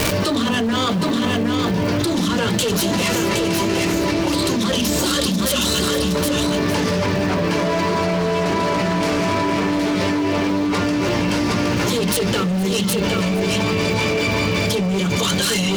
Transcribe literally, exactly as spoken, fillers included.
तुम्हारा नाम तुम्हारा नाम तुम्हारा केजी है और तुम्हारी सारी ये चिट्टा ये चिट्टा ये मेरा वादा है।